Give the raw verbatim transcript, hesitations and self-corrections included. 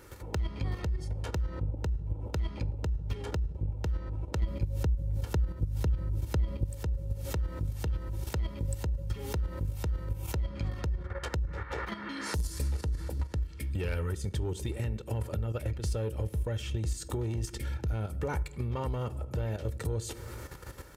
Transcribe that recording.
Towards the end of another episode of Freshly Squeezed. uh, Black Mama there, of course.